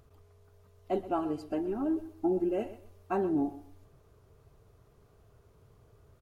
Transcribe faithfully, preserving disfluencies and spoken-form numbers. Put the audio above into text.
Elle parle espagnol, anglais, allemand.